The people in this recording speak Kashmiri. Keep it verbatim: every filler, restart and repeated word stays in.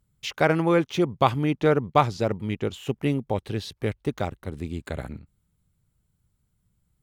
رش کرن وٲلۍ چھِ باہ میٹر باہ ضربہِ میٹر سپرنگ پوٚتھرِس پٮ۪ٹھ تہِ کارکردٕگی کران۔